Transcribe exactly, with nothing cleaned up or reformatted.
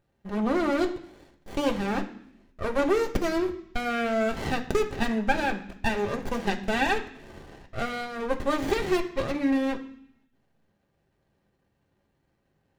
بنود فيها وممكن تفتح باب الانتهاكات وتوجهك بأنه